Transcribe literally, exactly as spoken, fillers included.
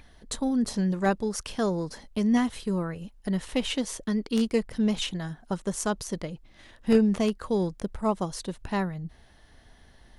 Taunton the rebels killed, in their fury, an officious and eager commissioner of the subsidy, whom they called the Provost of Perrin.